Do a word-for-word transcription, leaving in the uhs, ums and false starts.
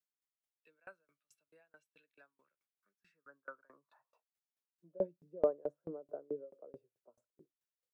Tym razem postawiła na styl glamour, co się będę ograniczać. Dość działania schematami, że opalę się w paski.